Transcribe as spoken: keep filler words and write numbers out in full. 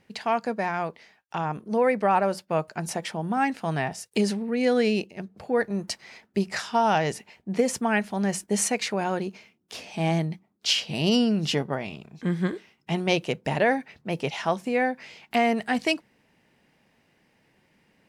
We talk about um, Lori Brotto's book on sexual mindfulness is really important because this mindfulness, this sexuality can change your brain mm-hmm. and make it better, make it healthier. And I think